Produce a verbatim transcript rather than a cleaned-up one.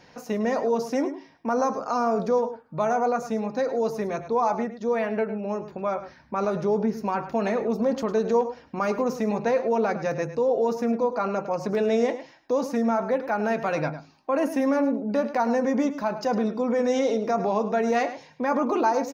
SIM है वो SIM मतलब जो बड़ा वाला सिम होता है वो सिम है। तो अभी जो एंड्रॉइड मतलब जो भी स्मार्टफोन है उसमें छोटे जो माइक्रो सिम होता है वो लग जाते हैं, तो वो सिम को करना पॉसिबल नहीं है, तो सिम अपग्रेड करना ही पड़ेगा। और ये सिम अपडेट करने में भी खर्चा बिल्कुल भी नहीं है, इनका बहुत बढ़िया है। मैं आपको लाइव